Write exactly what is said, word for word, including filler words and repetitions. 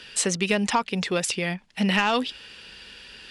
has begun talking to us here, and how